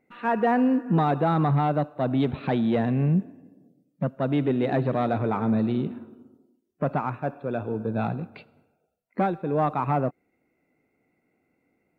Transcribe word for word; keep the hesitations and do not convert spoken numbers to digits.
أحدا ما دام هذا الطبيب حيا، الطبيب اللي أجرى له العملية، فتعهدت له بذلك. قال في الواقع هذا